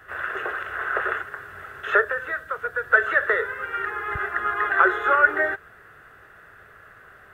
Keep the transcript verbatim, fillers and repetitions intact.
setecientos setenta y siete. Al Sony.